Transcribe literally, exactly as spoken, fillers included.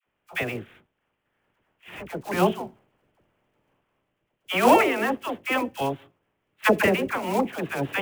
pedir. Qué curioso. Y hoy en estos tiempos se predica mucho y se enseña